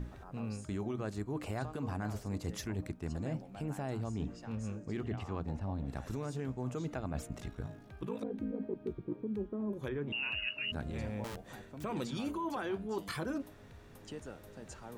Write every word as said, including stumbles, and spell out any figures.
음. 그 요걸 가지고 계약금 반환 소송에 제출을 했기 때문에 행사의 혐의 음. 뭐 이렇게 기소가 된 상황입니다. 부동산 실명법은 좀 이따가 말씀드리고요. 부동산 실명법도 불편복장하고 관련이 예. 잠깐만 이거 말고 다른